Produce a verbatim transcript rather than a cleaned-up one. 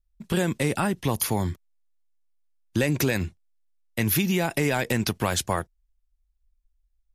Prem A I-platform. Lenklen, NVIDIA A I Enterprise Part.